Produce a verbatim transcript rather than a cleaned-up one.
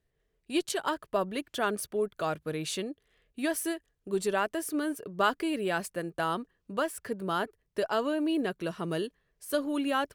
یہِ چھِ اکھ پبلک ٹرانسپورٹ کارپوریشن یوٚسہٕ گجراتس منٛز باقی ریاستن تام بس خدمات تہٕ عوٲمی نقل و حمل سہوٗلِیات۔